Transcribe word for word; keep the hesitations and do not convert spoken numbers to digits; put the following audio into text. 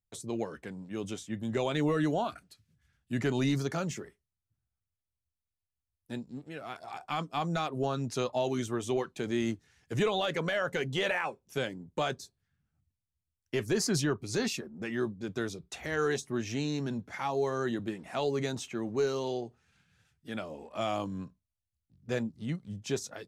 of the work, and you'll just, you can go anywhere you want. You can leave the country. And, you know, I, I'm, I'm not one to always resort to the, if you don't like America, get out thing. But if this is your position, that you're, that there's a terrorist regime in power, you're being held against your will, you know, um, then you, you just, I,